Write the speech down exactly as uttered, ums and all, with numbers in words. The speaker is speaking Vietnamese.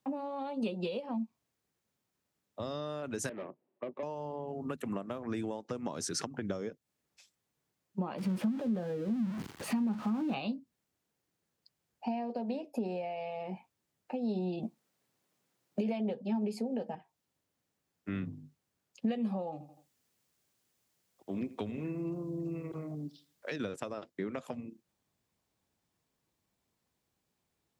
Nó dễ dễ hông? Ờ, để xem nào, nó có nói chung là nó liên quan tới mọi sự sống trên đời á. Mọi sự sống trên đời luôn hả? Sao mà khó vậy? Theo tôi biết thì cái gì đi lên được nhưng không đi xuống được à? Ừ. Linh hồn. Cũng cũng ấy là sao ta, kiểu nó không